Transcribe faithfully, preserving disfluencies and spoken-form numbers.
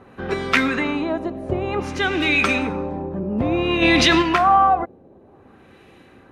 But through the years it seems to me I need you more.